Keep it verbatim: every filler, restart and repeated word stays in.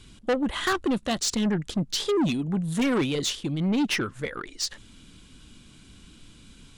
What would happen if that standard continued would vary as human nature varies.